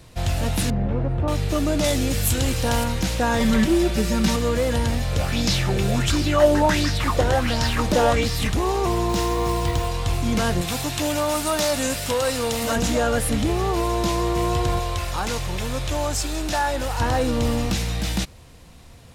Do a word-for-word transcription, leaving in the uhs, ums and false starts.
夏のことと胸についたタイムループじゃ戻れないいっぷんいちびょうを生きたんだ歌い継ごう今でも心躍れる恋を待ち合わせようあの頃の等身大の愛を